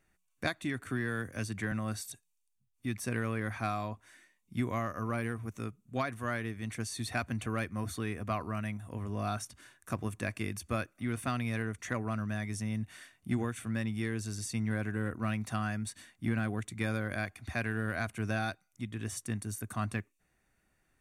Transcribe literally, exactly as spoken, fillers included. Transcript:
Back to your career as a journalist, you'd said earlier how you are a writer with a wide variety of interests who's happened to write mostly about running over the last couple of decades. But you were the founding editor of Trail Runner magazine. You worked for many years as a senior editor at Running Times. You and I worked together at Competitor. After that, you did a stint as the content